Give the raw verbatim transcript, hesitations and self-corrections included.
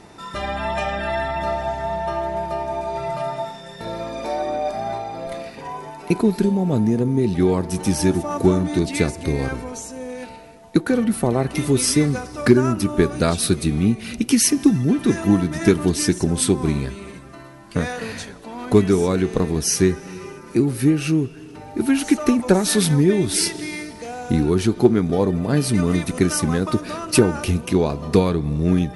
Encontrei uma maneira melhor de dizer o quanto eu te adoro. Eu quero lhe falar que você é um grande pedaço de mim e que sinto muito orgulho de ter você como sobrinha. Quando eu olho para você, eu vejo, eu vejo que tem traços meus. E hoje eu comemoro mais um ano de crescimento de alguém que eu adoro muito.